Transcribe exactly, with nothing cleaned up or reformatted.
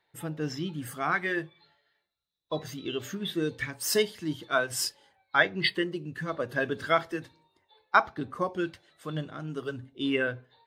Fantasie die Frage, ob sie ihre Füße tatsächlich als eigenständigen Körperteil betrachtet, abgekoppelt von den anderen, eher